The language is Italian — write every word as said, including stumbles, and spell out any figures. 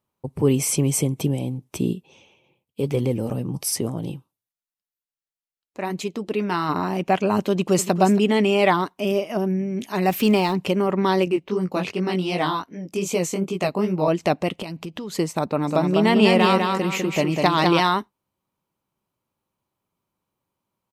purissimi sentimenti e delle loro emozioni. Franci, tu prima hai parlato di questa bambina nera e um, alla fine è anche normale che tu in qualche maniera ti sia sentita coinvolta, perché anche tu sei stata una bambina, bambina nera, nera cresciuta in Italia.